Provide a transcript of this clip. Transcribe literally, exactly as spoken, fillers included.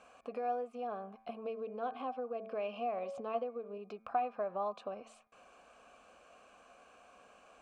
The girl is young, and we would not have her wed gray hairs, neither would we deprive her of all choice.